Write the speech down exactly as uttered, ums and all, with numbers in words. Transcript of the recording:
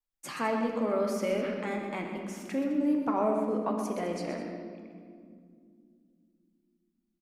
It's highly corrosive and an extremely powerful oxidizer.